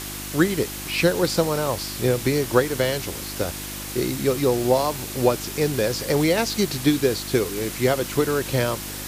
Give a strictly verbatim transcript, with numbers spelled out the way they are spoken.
read it, share it with someone else. You know, be a great evangelist. Uh, you'll, you'll love what's in this. And we ask you to do this too. If you have a Twitter account,